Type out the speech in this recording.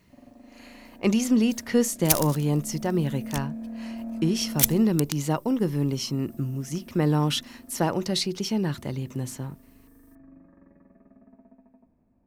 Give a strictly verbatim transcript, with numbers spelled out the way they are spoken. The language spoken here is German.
In diesem Lied küsst der Orient Südamerika. Ich verbinde mit dieser ungewöhnlichen Musikmelange zwei unterschiedliche Nachterlebnisse.